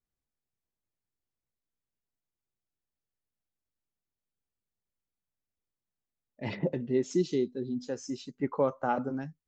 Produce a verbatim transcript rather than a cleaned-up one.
É desse jeito, a gente assiste picotado, né?